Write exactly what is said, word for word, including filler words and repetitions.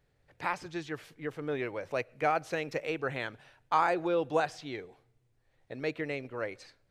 Passages you're, you're familiar with, like God saying to Abraham, I will bless you and make your name great.